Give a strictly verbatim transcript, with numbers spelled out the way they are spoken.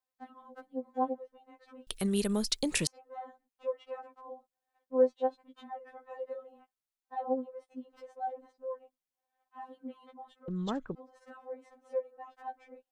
and meet a most interesting Georgiano, who has just returned from Patagonia. I only received his letter this morning, having made most remarkable discoveries concerning that country.